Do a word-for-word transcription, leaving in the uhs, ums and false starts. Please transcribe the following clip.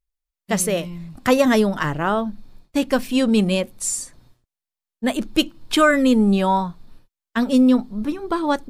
Kasi, Amen. Kaya ngayong araw, take a few minutes na i-picture ninyo ang inyong, yung bawat